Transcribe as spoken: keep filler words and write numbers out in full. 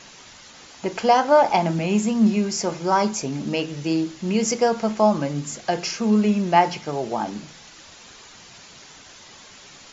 The clever and amazing use of lighting make the musical performance a truly magical one.